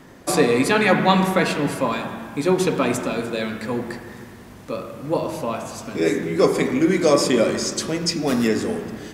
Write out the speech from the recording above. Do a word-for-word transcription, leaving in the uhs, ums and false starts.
He's only had one professional fight. He's also based over there in Cork. But what a fight, Spence. Yeah, you've got to think, Louis Garcia is twenty-one years old.